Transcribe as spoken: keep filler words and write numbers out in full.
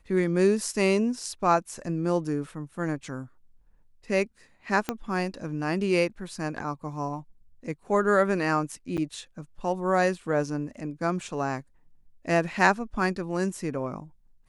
To remove stains, spots, and mildew from furniture, take half a pint of ninety-eight percent alcohol, a quarter of an ounce each of pulverized resin and gum shellac. Add half a pint of linseed oil,